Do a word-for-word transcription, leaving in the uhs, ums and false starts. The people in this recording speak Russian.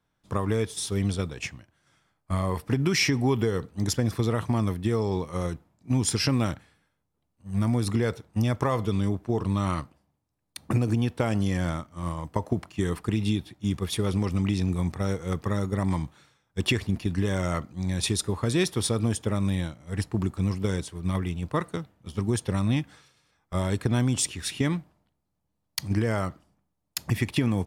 справляются со своими задачами. В предыдущие годы господин Фазрахманов делал ну, совершенно, на мой взгляд, неоправданный упор на нагнетание покупки в кредит и по всевозможным лизинговым программам техники для сельского хозяйства. С одной стороны, республика нуждается в обновлении парка, с другой стороны, экономических схем для эффективного